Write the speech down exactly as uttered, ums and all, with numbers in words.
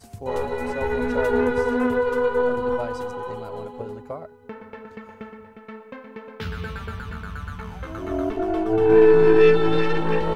for cell phone chargers, other devices that they might want to put in the car.